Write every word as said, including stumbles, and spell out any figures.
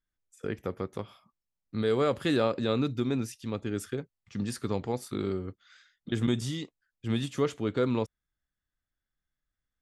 C'est vrai que t'as pas tort. Mais ouais, après, il y a, il y a un autre domaine aussi qui m'intéresserait. Tu me dis ce que t'en penses. euh, Mais je me dis, je me dis, tu vois, je pourrais quand même lancer